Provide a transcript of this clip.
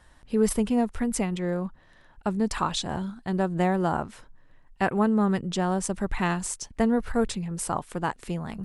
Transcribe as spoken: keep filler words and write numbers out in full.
He was thinking of Prince Andrew, of Natasha, and of their love, at one moment jealous of her past, then reproaching himself for that feeling.